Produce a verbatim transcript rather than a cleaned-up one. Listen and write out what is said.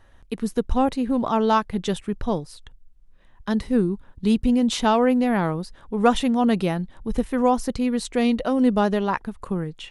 It was the party whom Arlach had just repulsed, and who, leaping and showering their arrows, were rushing on again with a ferocity restrained only by their lack of courage.